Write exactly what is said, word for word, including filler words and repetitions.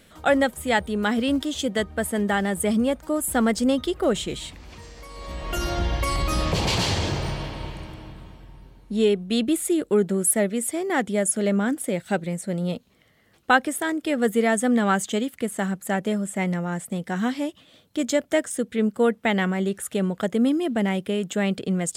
और नफ्सियाती माहिरीन की शिद्दत पसंदाना ज़हनियत को समझने की कोशिश। ये बीबीसी उर्दू सर्विस है। नादिया सुलेमान से खबरें सुनिए। पाकिस्तान के वज़ीर-ए-आज़म नवाज शरीफ के साहबजादे हुसैन नवाज ने कहा है कि जब तक सुप्रीम कोर्ट पनामा लीक्स के मुकदमे में बनाए गए जॉइंट इन्वेस्टिगेशन